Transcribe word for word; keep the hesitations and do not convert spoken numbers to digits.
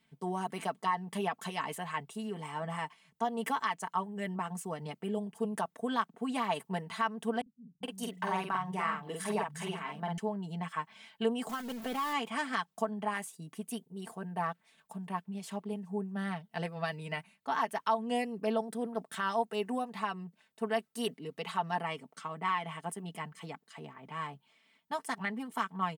ตัวไปกับการขยับขยายสถานที่อยู่แล้วนะคะตอนนี้ก็อาจจะเอาเงินบางส่วนเนี่ยไปลงทุนกับผู้หลักผู้ใหญ่เหมือนทำธุรกิจอะไรบางอย่างหรือขยับขยายมันช่วงนี้นะคะหรือมีความเป็นไปได้ถ้าหากคนราศีพิจิกมีคนรักคนรักเนี่ยชอบเล่นหุ้นมากอะไรประมาณนี้นะก็อาจจะเอาเงินไปลงทุนกับเขาไปร่วมทำธุรกิจหรือไปทำอะไรกับเขาได้นะคะก็จะมีการขยับขยายได้นอกจากนั้นพิมพ์ฝากหน่อย